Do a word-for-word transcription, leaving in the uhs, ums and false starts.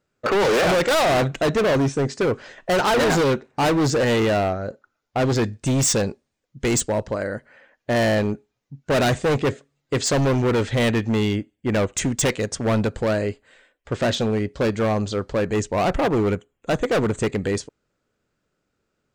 Cool, yeah. I'm like, oh, I, I did all these things too. And I yeah. was a, I was a, uh, I was a decent baseball player. And, but I think if, if someone would have handed me, you know, two tickets, one to play professionally, play drums or play baseball, I probably would have, I think I would have taken baseball.